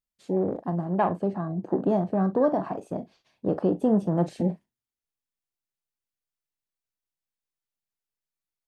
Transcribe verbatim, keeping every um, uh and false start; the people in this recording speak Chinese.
是啊南岛非常普遍、非常多的海鲜，也可以尽情的吃。